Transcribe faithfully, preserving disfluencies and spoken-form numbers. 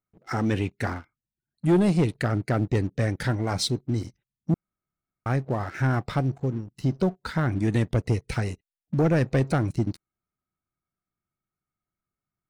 อเมริกาอยู่ในเหตุการณ์การเปลี่ยนแปลงครั้งล่าสุดนี้หลายกว่า ห้าพัน คนที่ตกค้างอยู่ในประเทศไทยบ่ได้ไปตั้งถิ่น